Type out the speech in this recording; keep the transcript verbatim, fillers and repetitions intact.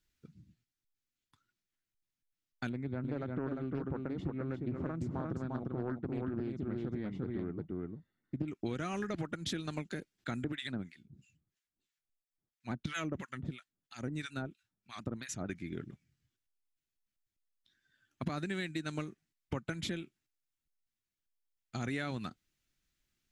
അല്ലെങ്കിൽ രണ്ട് ഇലക്ട്രോഡുകളുടെ പൊട്ടൻഷ്യലുള്ള ഡിഫറൻസ് മാത്രമേ നമുക്ക് വോൾട്ട് മീറ്റർ ഉപയോഗിച്ച് മെഷർ ചെയ്യാൻ പറ്റുള്ളൂ. ഇതിൽ ഒരാളുടെ പൊട്ടൻഷ്യൽ നമ്മൾക്ക് കണ്ടുപിടിക്കണമെങ്കിൽ മറ്റൊരാളുടെ പൊട്ടൻഷ്യൽ അറിഞ്ഞിരുന്നാൽ മാത്രമേ സാധിക്കുകയുള്ളൂ. അപ്പൊ അതിനുവേണ്ടി നമ്മൾ പൊട്ടൻഷ്യൽ അറിയാവുന്ന